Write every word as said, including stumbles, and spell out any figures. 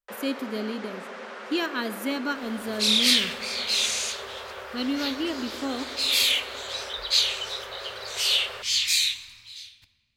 said to the leaders, "Here are Zebah and Zalmunna. When we were here before,